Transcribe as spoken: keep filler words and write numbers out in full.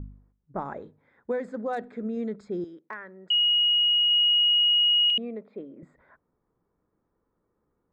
by. Whereas the word community and communities